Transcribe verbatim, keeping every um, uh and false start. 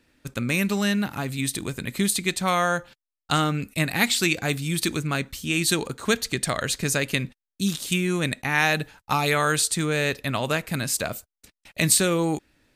with the mandolin. I've used it with an acoustic guitar. Um, and actually, I've used it with my piezo-equipped guitars because I can E Q and add I Rs to it and all that kind of stuff. And so